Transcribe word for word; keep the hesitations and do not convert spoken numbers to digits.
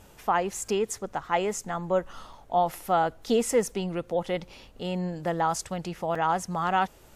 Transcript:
five states with the highest number of uh, cases being reported in the last twenty-four hours. Maharashtra